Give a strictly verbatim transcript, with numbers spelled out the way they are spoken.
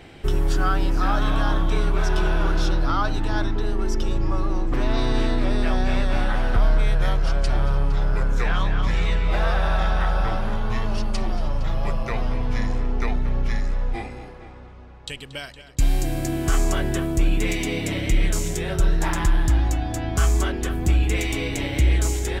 Keep trying, all you gotta do is keep pushing, all you gotta do is keep moving. Don't give up, don't give up, don't give up. But don't give up. Don't give up. Take it back. I'm undefeated, I'm still alive. I'm undefeated.